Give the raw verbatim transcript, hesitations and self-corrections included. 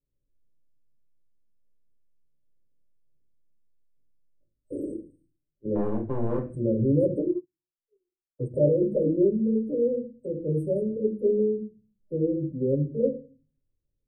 Imagínate, estar engañándote, te pensándote todo el tiempo.